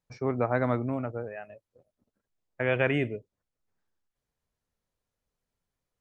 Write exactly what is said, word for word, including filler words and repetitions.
شهور ده حاجة مجنونة ف- يعني حاجة غريبة.